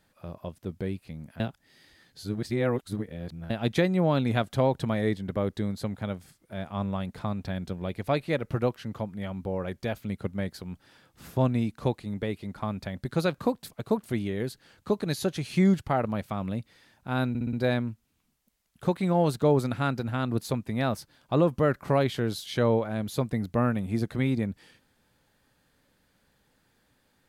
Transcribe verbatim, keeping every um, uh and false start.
uh, of the baking. Yeah. So I genuinely have talked to my agent about doing some kind of uh, online content of like, if I could get a production company on board, I definitely could make some funny cooking, baking content, because I've cooked, I cooked for years. Cooking is such a huge part of my family, and um, cooking always goes in hand in hand with something else. I love Bert Kreischer's show, um, Something's Burning. He's a comedian.